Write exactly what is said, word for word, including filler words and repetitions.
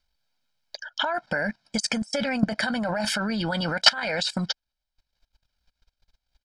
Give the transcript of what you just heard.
Harper is considering becoming a referee when he retires from